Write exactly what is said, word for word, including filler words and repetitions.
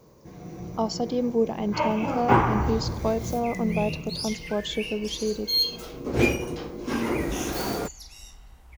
Außerdem wurde ein Tanker, ein Hilfskreuzer und weitere Transportschiffe beschädigt.